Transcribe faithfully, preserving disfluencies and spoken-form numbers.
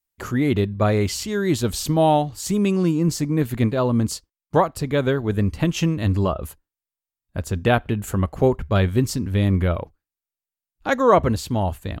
created by a series of small, seemingly insignificant elements brought together with intention and love. That's adapted from a quote by Vincent van Gogh. I grew up in a small family.